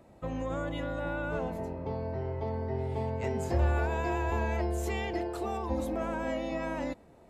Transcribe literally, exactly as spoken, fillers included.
Someone you loved, and I tend to close my eyes.